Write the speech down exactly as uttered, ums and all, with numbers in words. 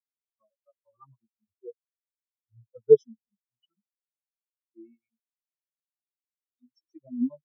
בעולם הראשון, אני מקווה שמשתמשים שם, ואני חושב שגם מאוד